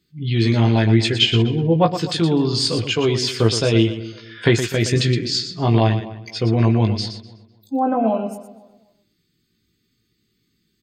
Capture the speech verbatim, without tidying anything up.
using online research tool. Well, what's the tools of choice for, say, face-to-face interviews online, so one-on-ones? One-on-ones.